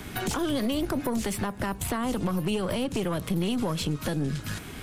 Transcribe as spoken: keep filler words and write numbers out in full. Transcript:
អស់លោកអ្នកនាងកំពុងតែស្ដាប់ការផ្សាយរបស់ V O A ពីរដ្ឋធានី Washington